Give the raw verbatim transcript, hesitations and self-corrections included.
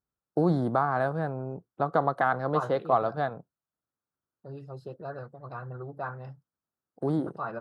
อุ๊ย บ้าแล้วเพื่อน แล้วกรรมการเขาไมต่่อยเชค็กก่อนเหรอเพื่อน? เฮ้ย เขาเช็กแล้ว แต่กรรมการมันรู้กันไง อุ๊ย มันต่อย